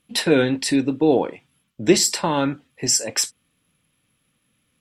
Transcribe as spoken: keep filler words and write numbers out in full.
He turned to the boy. This time his expression